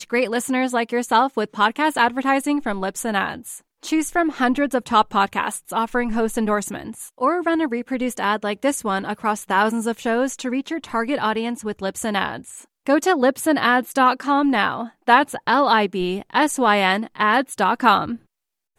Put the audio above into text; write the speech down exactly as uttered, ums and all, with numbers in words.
to great listeners like yourself with podcast advertising from Libsyn Ads. Choose from hundreds of top podcasts offering host endorsements, or run a reproduced ad like this one across thousands of shows to reach your target audience with Libsyn Ads. Go to libsyn ads dot com now. That's L I B S Y N ads dot com.